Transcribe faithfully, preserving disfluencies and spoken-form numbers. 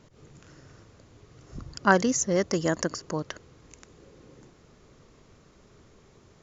алиса это яндекс бот